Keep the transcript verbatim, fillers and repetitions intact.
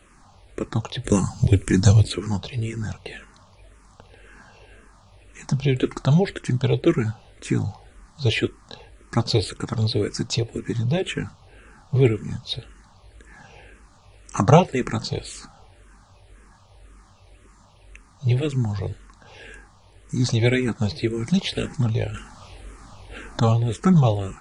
поток тепла будет передаваться внутренней энергии. Это приведет к тому, что температура тел за счет процесса, который называется теплопередача, выровняется. Обратный процесс невозможен. Если вероятность его отлична от нуля, то она столь мала,